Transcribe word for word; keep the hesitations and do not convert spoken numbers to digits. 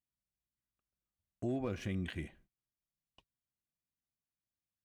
Oberschenkel.